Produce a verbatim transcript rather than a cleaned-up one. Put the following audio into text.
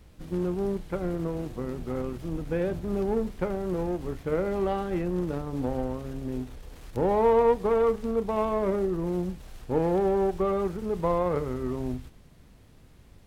And they won't turn over, girls in the bed, and they won't turn over, early in the morning. Oh, girls in the bar room, oh, girls in the bar room.